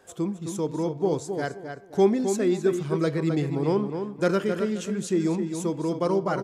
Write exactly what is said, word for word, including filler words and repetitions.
گفتم حساب را باز کرد. کامل سعیدов حملگری مهمانان در دقیقه چهل و سه حساب را برابر